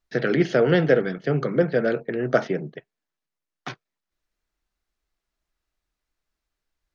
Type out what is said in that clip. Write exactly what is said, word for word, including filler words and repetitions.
se realiza una intervención convencional en el paciente.